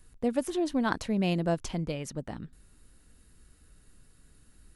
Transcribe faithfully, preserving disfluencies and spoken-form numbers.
Their visitors were not to remain above ten days with them.